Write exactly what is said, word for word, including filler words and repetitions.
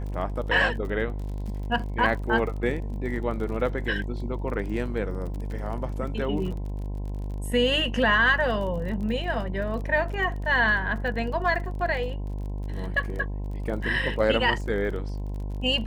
estaba hasta pegando, creo. Me acordé de que cuando uno era pequeñito sí lo corregían, ¿verdad? Le pegaban bastante a uno. Sí, sí, claro, Dios mío, yo creo que hasta, hasta tengo marcas por ahí. No, es que, es que antes mis papás eran Mira, más severos. sí,